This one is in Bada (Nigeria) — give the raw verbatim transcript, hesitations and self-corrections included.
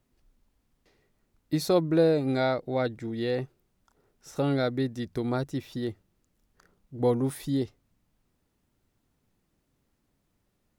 Isoble nga wajuye sanga bedi tomati fie, gbolu fie.